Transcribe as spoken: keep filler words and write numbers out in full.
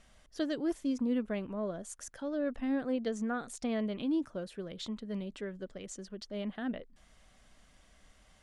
So that with these nudibranch mollusks, color apparently does not stand in any close relation to the nature of the places which they inhabit.